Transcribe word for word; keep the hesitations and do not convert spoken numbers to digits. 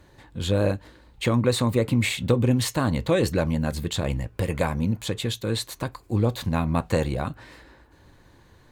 że ciągle są w jakimś dobrym stanie. To jest dla mnie nadzwyczajne. Pergamin przecież to jest tak ulotna materia.